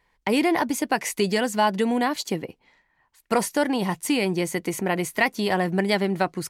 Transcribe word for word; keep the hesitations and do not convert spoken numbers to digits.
a jeden, aby se pak styděl zvát domů návštěvy. V prostorný haciendě se ty smrady ztratí, ale v mrňavém dva plus